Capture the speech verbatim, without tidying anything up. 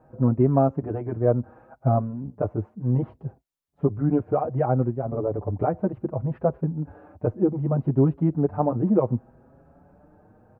nur in dem Maße geregelt werden, ähm, dass es nicht zur Bühne für die eine oder die andere Seite kommt. Gleichzeitig wird auch nicht stattfinden, dass irgendjemand hier durchgeht mit Hammer und Sichel auf dem